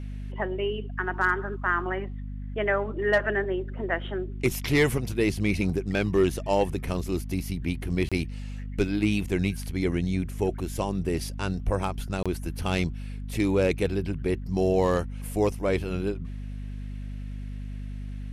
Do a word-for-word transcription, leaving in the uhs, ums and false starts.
to leave and abandon families, you know, living in these conditions. It's clear from today's meeting that members of the Council's D C B committee believe there needs to be a renewed focus on this, and perhaps now is the time to uh, get a little bit more forthright and a little